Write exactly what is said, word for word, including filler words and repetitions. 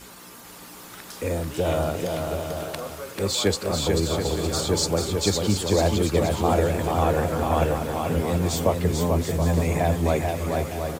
And uh, uh, it's just unbelievable. It's just like, it just keeps gradually getting hotter and hotter and hotter and hotter in this fucking room. And then they have like, like, like,